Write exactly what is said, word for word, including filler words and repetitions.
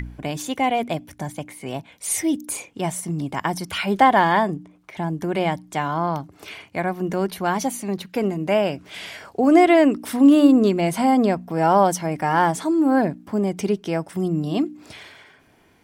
시가렛 애프터 섹스의 스위트였습니다. 아주 달달한 그런 노래였죠. 여러분도 좋아하셨으면 좋겠는데 오늘은 궁이님의 사연이었고요. 저희가 선물 보내드릴게요. 궁이님.